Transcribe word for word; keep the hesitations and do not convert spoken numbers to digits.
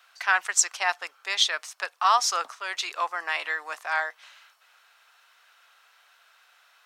Conference of Catholic Bishops, but also a clergy overnighter with our